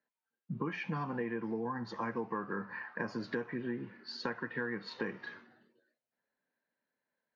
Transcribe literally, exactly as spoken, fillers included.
Bush nominated Lorenz Eagleburger as his Deputy Secretary of State.